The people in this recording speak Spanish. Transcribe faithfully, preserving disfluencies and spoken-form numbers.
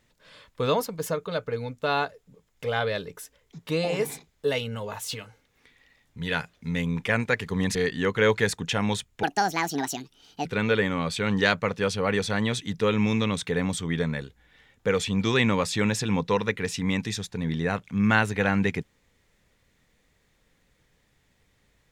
Pues vamos a empezar con la pregunta clave, Alex. ¿Qué es la innovación? Mira, me encanta que comience. Yo creo que escuchamos por, por todos lados innovación. El tren de la innovación ya partió hace varios años y todo el mundo nos queremos subir en él. Pero sin duda innovación es el motor de crecimiento y sostenibilidad más grande que